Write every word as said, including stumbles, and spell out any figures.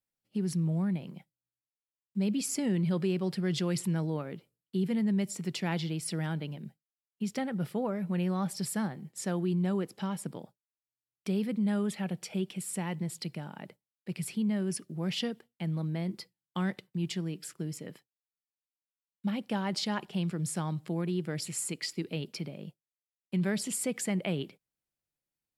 He was mourning. Maybe soon he'll be able to rejoice in the Lord, even in the midst of the tragedy surrounding him. He's done it before when he lost a son, so we know it's possible. David knows how to take his sadness to God because he knows worship and lament aren't mutually exclusive. My God shot came from Psalm forty, verses six through eight today. In verses six and eight,